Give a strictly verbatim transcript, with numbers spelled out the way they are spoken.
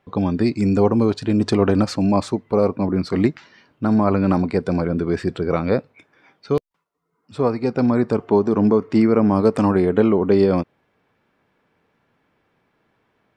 பக்கம் வந்து இந்த உடம்பை வச்சுட்டு நீச்சலோட என்ன சும்மா சூப்பராக இருக்கும் அப்படின்னு சொல்லி நம்ம ஆளுங்க நமக்கு ஏற்ற மாதிரி வந்து பேசிகிட்டு இருக்கிறாங்க. ஸோ ஸோ அதுக்கேற்ற மாதிரி தற்போது ரொம்ப தீவிரமாக தன்னுடைய உடல் உடைய